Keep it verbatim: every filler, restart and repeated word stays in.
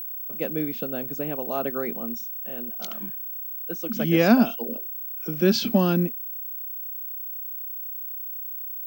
getting movies from them because they have a lot of great ones. And um, this looks like yeah, a special one. This one